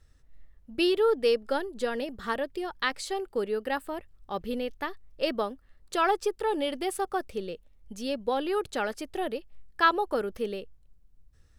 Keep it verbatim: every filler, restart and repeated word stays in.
ବୀରୁ ଦେବଗନ୍ ଜଣେ ଭାରତୀୟ action choreographer, ଅଭିନେତା ଏବଂ ଚଳଚ୍ଚିତ୍ର ନିର୍ଦ୍ଦେଶକ ଥିଲେ, ଯିଏ ବଲିଉଡ୍ ଚଳଚ୍ଚିତ୍ରରେ କାମ କରୁଥିଲେ ।